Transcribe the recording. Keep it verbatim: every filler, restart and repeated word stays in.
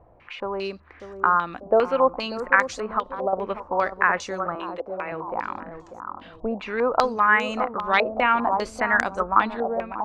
Actually, um, those little things actually help level the floor as you're laying the tile down. We drew a line right down the center of the laundry room